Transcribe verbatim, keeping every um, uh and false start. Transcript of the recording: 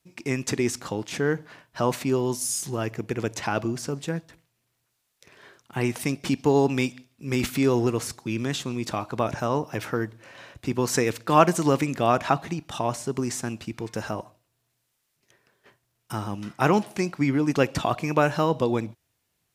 in today's culture, health feels like a bit of a taboo subject. I think people may, may feel a little squeamish when we talk about hell. I've heard people say, if God is a loving God, how could he possibly send people to hell? Um, I don't think we really like talking about hell, but when